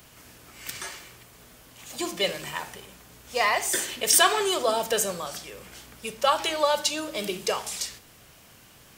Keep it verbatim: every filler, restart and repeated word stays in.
You've been unhappy. Yes. If someone you love doesn't love you, you thought they loved you and they don't.